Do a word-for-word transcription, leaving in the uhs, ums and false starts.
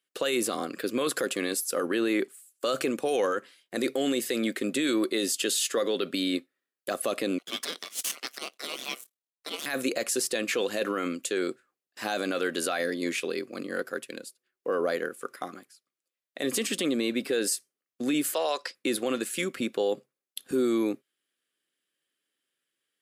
plays on, because most cartoonists are really fucking poor, and the only thing you can do is just struggle to be a fucking... have the existential headroom to have another desire, usually, when you're a cartoonist or a writer for comics. And it's interesting to me because Lee Falk is one of the few people who